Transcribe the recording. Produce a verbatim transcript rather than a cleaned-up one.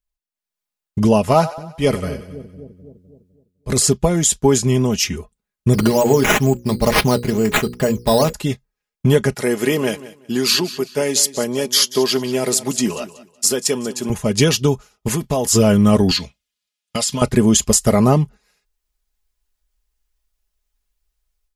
Глава первая. Просыпаюсь поздней ночью. Над головой смутно просматривается ткань палатки. Некоторое время лежу, пытаясь понять, что же меня разбудило. Затем, натянув одежду, выползаю наружу. Осматриваюсь по сторонам.